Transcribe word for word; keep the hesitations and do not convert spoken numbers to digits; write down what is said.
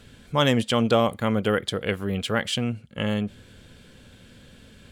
My name is John Dark. I'm a director at Every Interaction, and